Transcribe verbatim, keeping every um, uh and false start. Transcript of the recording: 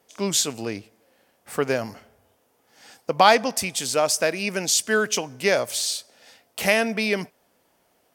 exclusively for them. The Bible teaches us that even spiritual gifts can be important